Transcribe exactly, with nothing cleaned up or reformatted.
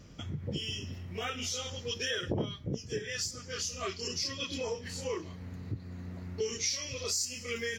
и mai usava o poder para interesse na personal. Corrupção da tua roupa e forma. Corrupção não é simplesmente